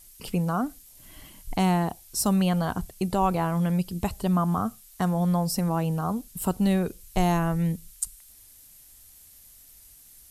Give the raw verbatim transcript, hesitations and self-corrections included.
kvinna eh, som menar att idag är hon en mycket bättre mamma än vad hon någonsin var innan. För att nu eh,